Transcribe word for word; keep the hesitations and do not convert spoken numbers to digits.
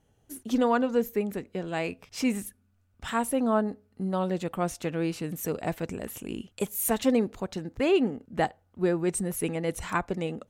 You know, one of those things that you're like, she's passing on knowledge across generations so effortlessly. It's such an important thing that we're witnessing, and it's happening